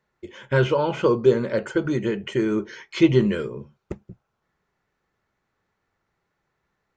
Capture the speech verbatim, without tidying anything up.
has also been attributed to Kidinnu.